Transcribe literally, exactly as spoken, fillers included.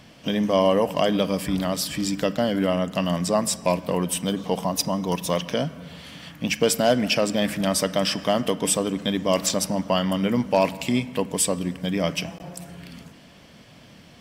Ներին բավարարող այլ լղը ֆիզիկական և իրավական անձանց պարտավորությունների փոխանցման գործարքը, ինչպես նաև միջազգային ֆինանսական շուկայում տոկոսադրույքների բարձրացման պայմաններում պարտքի տոկոսադրույքների աճը։